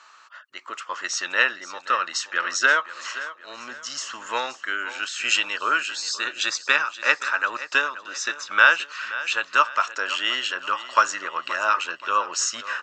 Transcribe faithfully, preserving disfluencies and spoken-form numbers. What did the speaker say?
les coachs professionnels, les mentors et les superviseurs, on me dit souvent que je suis généreux, je sais, j'espère être à la hauteur de cette image. J'adore partager, j'adore croiser les regards, j'adore aussi